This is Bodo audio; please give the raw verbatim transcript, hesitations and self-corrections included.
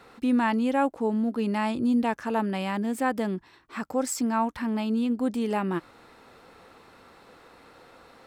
बिमानि रावखौ मुगैनाय निन्दा खालामनायानो जादों हाखर सिङाव थांनायनि गुदि लामा।